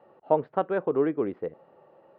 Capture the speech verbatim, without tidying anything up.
সংস্থাটোৱে সদৰি কৰিছে।